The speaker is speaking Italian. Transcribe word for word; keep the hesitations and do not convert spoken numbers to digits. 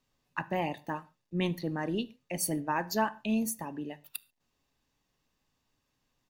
Aperta, mentre Marie è selvaggia e instabile.